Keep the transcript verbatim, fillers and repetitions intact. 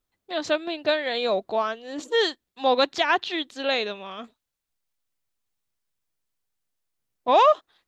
没有生命跟人有关，是某个家具之类的吗？哦，